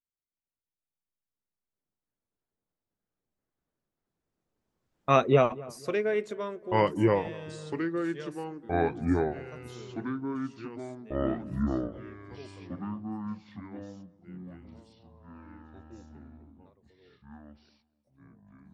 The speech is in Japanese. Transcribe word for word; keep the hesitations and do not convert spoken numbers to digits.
あ、いや、それが一番こうあ、い実や、それが現しやすく、一番、あ、いや、かそれがつしやすい、一番、あ、いや、評価がそれが一番、しやすくて、かつ、なるほど。